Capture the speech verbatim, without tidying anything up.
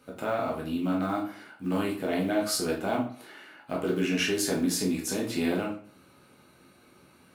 a vnímaná v mnohých krajinách sveta a približne šesťdesiat misijných centier